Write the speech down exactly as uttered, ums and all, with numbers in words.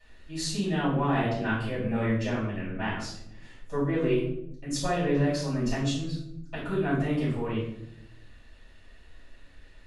You see now why I did not care to know your gentleman in the mask. For really, in spite of his excellent intentions, I could not thank him for what he